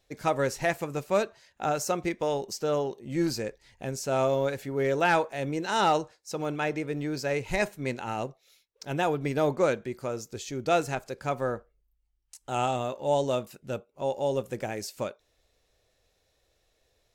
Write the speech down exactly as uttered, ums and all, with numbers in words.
it covers half of the foot, uh, some people still use it. And so if you allow a min'al, someone might even use a half min'al, and that would be no good because the shoe does have to cover uh, all of the all of the guy's foot.